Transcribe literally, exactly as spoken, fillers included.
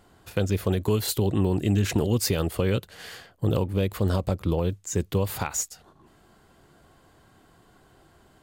wenn sie von den Golfstaaten und Indischen Ozean feuert. Und auch weg von Hapag-Lloyd sind dort fast.